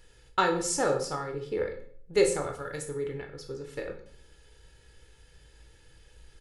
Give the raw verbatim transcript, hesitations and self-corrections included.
I was so sorry to hear it. This, however, as the reader knows, was a fib.